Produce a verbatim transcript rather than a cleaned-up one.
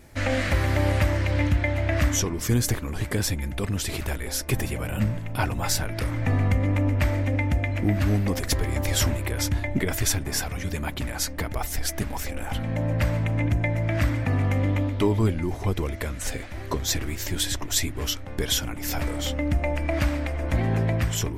Soluciones tecnológicas en entornos digitales que te llevarán a lo más alto. Un mundo de experiencias únicas gracias al desarrollo de máquinas capaces de emocionar. Todo el lujo a tu alcance, con servicios exclusivos personalizados. Soluciones